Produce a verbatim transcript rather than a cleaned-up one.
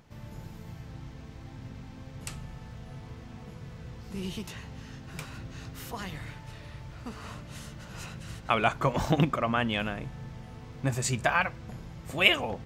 Need fire. Hablas como un Cro-Magnon ahí. Necesitar fuego.